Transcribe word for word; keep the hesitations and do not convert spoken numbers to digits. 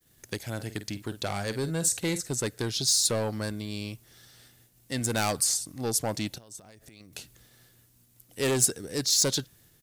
they kind of take a deeper dive in this case, because like there's just so many ins and outs, little small details. I think it is it's such a